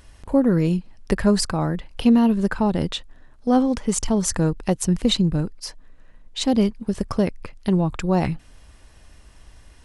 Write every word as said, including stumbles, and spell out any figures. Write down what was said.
Cordery, the Coast Guard, came out of the cottage, leveled his telescope at some fishing boats, shut it with a click, and walked away.